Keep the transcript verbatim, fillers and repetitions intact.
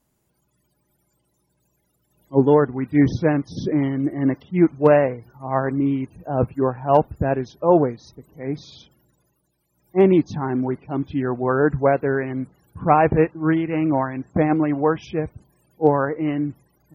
Oh Lord, we do sense in an acute way our need of your help. That is always the case. Anytime we come to your word, whether in private reading or in family worship or in